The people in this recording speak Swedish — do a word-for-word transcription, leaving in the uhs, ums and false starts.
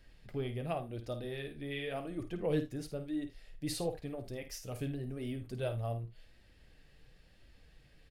på egen hand, utan det, det, han har gjort det bra hittills, men vi, vi saknar någonting extra. Firmino är ju inte den han